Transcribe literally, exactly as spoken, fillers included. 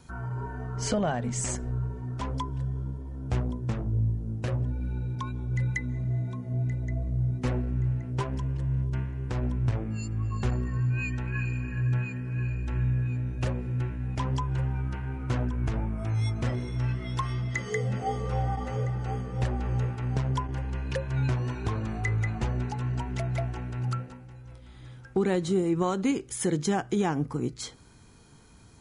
Solaris. Uređuje i vodi Srđa Janković.